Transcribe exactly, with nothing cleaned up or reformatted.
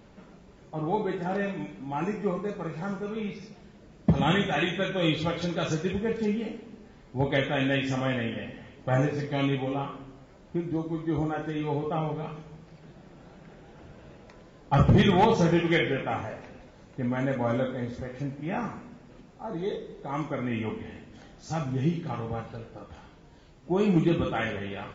और वो बेचारे मालिक जो होते परेशान होते, भाई फलानी तारीख तक तो इंस्पेक्शन का सर्टिफिकेट चाहिए। वो कहता है नहीं, समय नहीं है, पहले से क्यों नहीं बोला। फिर जो कुछ भी होना चाहिए वो होता होगा, और फिर वो सर्टिफिकेट देता है कि मैंने बॉयलर का इंस्पेक्शन किया और ये काम करने योग्य है। सब यही कारोबार चलता था। कोई मुझे बताए भैया